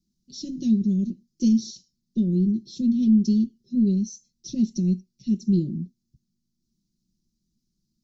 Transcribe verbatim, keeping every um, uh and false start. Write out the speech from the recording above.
Llandawror, dull, boen, llwynhendy, powys, trefdraeth, cadmiwm.